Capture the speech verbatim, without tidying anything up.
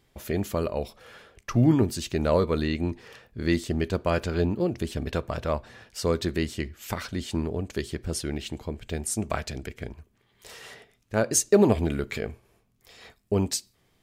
Auf jeden Fall auch tun und sich genau überlegen, welche Mitarbeiterin und welcher Mitarbeiter sollte welche fachlichen und welche persönlichen Kompetenzen weiterentwickeln. Da ist immer noch eine Lücke. Und